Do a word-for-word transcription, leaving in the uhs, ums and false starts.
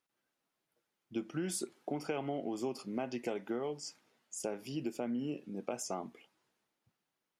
De plus, contrairement aux autres Magical Girls, sa vie de famille n'est pas simple.